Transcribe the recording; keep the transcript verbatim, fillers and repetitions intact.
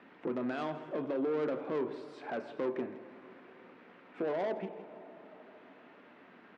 For the mouth of the Lord of hosts has spoken. For all people